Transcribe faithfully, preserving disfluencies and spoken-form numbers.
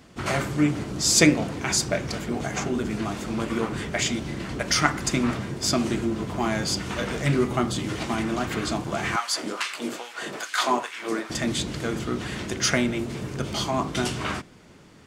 Every single aspect of your actual living life, and whether you're actually attracting somebody who requires uh, any requirements that you require in your life, for example, a house that you're looking for, the car that you're intention to go through, the training, the partner,